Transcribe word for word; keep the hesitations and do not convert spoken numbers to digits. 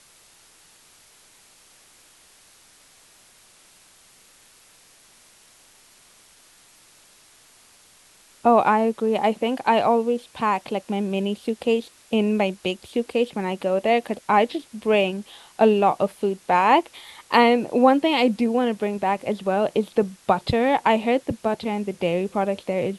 Oh, I agree. I think I always pack like my mini suitcase in my big suitcase when I go there because I just bring a lot of food back. And one thing I do want to bring back as well is the butter. I heard the butter and the dairy products there is